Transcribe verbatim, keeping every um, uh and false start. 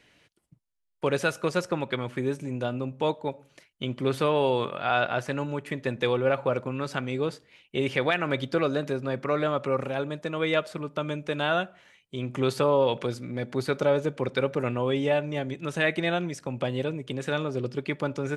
por esas cosas como que me fui deslindando un poco. Incluso a- hace no mucho intenté volver a jugar con unos amigos y dije, bueno, me quito los lentes, no hay problema, pero realmente no veía absolutamente nada. Incluso pues me puse otra vez de portero, pero no veía ni a mí, no sabía quién eran mis compañeros ni quiénes eran los del otro equipo, entonces